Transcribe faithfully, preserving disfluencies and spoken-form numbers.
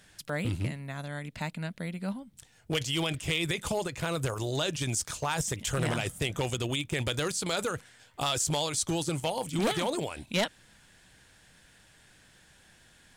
break, mm-hmm. and now they're already packing up, ready to go home. Went to U N K. They called it kind of their Legends Classic tournament, yeah. I think, over the weekend. But there were some other uh, smaller schools involved. You yeah. weren't the only one. Yep.